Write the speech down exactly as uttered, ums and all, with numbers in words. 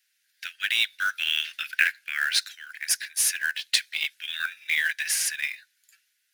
The witty burble of Akbar's court is considered to be born near this city.